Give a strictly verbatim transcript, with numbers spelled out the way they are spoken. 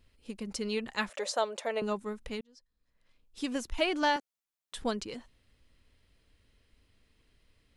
he continued after some turning over of pages. He was paid last twentieth.